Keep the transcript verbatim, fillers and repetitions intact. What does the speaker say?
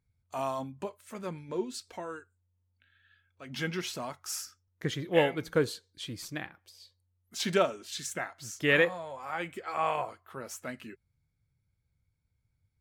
Um, but for the most part, like Ginger sucks. Because she, well, it's because she snaps. She does. She snaps. Get it? Oh, I, oh, Chris, thank you.